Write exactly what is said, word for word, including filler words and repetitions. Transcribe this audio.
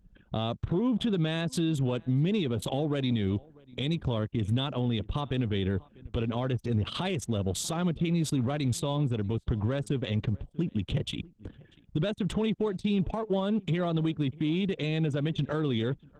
uh, prove to the masses what many of us already knew. Annie Clark is not only a pop innovator, but an artist in the highest level, simultaneously writing songs that are both progressive and completely catchy. The Best of twenty fourteen, Part one, here on the weekly feed. And as I mentioned earlier,